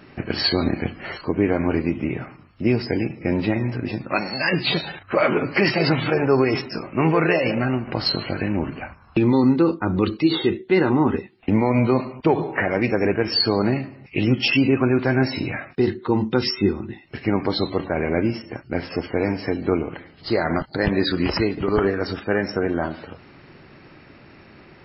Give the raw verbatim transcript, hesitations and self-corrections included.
le persone per scoprire l'amore di Dio. Dio sta lì piangendo, dicendo: mannaggia, che stai soffrendo questo? Non vorrei, ma non posso fare nulla. Il mondo abortisce per amore. Il mondo tocca la vita delle persone e li uccide con l'eutanasia. Per compassione. Perché non può sopportare alla vista la sofferenza e il dolore. Chi ama prende su di sé il dolore e la sofferenza dell'altro.